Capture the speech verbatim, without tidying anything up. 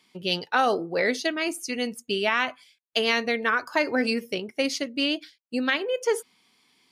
thinking, oh, where should my students be at? And they're not quite where you think they should be. You might need to